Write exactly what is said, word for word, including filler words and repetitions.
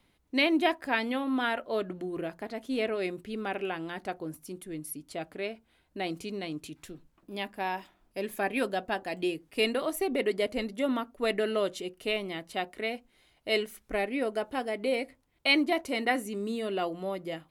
Ne en jakanyo mar od bura kata kiero M P mar Lang'ata constituency chakre nineteen ninety-two nyaka elfu ariyo gi apar gadek kendo osebedo jatend joma kwedo loch e Kenya chakre elfu ariyo gi apar gadek. En jatend Azimio la Umoja